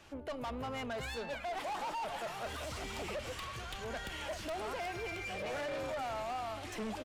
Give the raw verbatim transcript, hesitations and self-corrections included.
흠떡 맘맘의 말씀. 너무 재밌어. 뭐라는 거야. 재밌어.